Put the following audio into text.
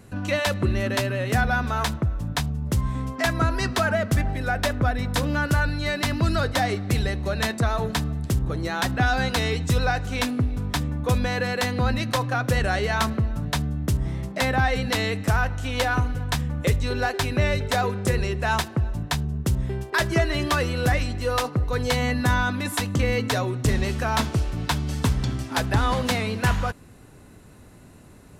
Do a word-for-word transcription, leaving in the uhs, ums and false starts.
Ke bunere yala ma. E mami pare pipi la de pari tunga nanye ni muno jai bile konetau. Konya dawe nge julakin. Komerere ngoni kokabera ya. Era ine kakia. Ejulakin eja uteneda. Ajeni ngoi laijo. Konye na misike eja uteneka. Adaunge inapa